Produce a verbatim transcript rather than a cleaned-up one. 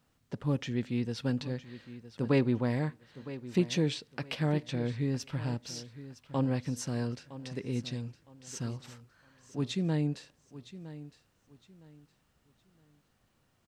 The Poetry Review this winter, The Way We Were, features a character who is perhaps unreconciled to the ageing self. Would you mind? Would you mind? Would you mind?